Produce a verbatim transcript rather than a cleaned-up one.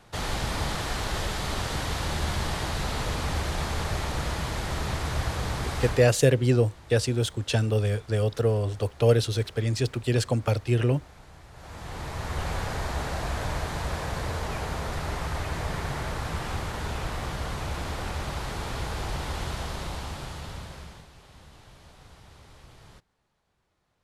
Que te ha servido, que has ido escuchando de, de otros doctores, sus experiencias, ¿tú quieres compartirlo?